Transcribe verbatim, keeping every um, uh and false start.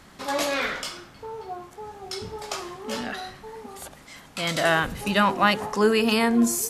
Yeah. And uh, if you don't like gluey hands,